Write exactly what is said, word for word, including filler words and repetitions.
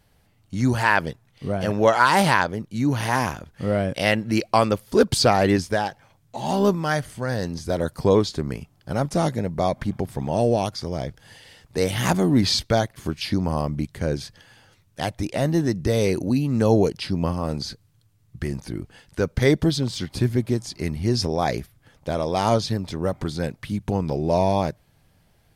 You haven't. Right. And where I haven't, you have. Right. And the on the flip side is that all of my friends that are close to me, and I'm talking about people from all walks of life, they have a respect for Chumahan because at the end of the day, we know what Chumahan's been through. The papers and certificates in his life that allows him to represent people in the law